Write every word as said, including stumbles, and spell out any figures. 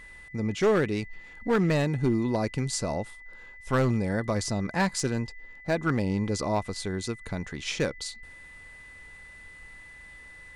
The majority were men who, like himself, thrown there by some accident, had remained as officers of country ships.